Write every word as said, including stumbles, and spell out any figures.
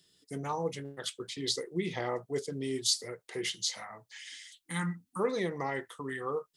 the knowledge and expertise that we have with the needs that patients have. And early in my career,